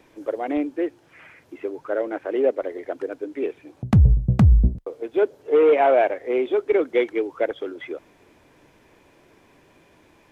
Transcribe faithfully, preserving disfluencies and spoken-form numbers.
permanentes y se buscará una salida para que el campeonato empiece. Yo, eh, a ver, eh, yo creo que hay que buscar solución.